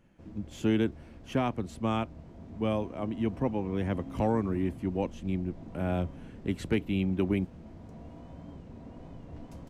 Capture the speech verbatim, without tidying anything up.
suit it. Sharp and smart. Well, I mean, you'll probably have a coronary if you're watching him, uh, expecting him to win.